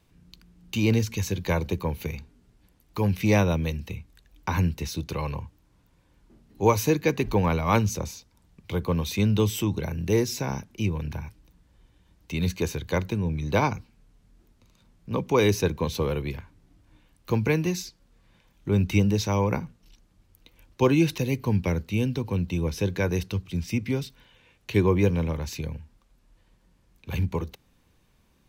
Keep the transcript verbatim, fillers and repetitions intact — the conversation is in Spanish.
Tienes que acercarte con fe, confiadamente, ante su trono. O acércate con alabanzas, reconociendo su grandeza y bondad. Tienes que acercarte en humildad. No puede ser con soberbia. ¿Comprendes? ¿Lo entiendes ahora? Por ello estaré compartiendo contigo acerca de estos principios que gobiernan la oración. La, import-